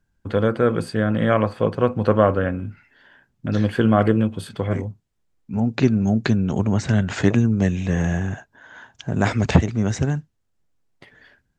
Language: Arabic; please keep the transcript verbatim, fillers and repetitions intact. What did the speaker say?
وثلاثة بس يعني ايه على فترات متباعدة يعني، ما دام الفيلم عجبني وقصته حلوة. ممكن ممكن نقول مثلا فيلم ل- لأحمد حلمي مثلا.